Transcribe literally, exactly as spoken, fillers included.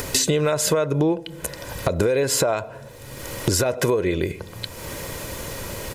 s ním na svadbu a dvere sa zatvorili.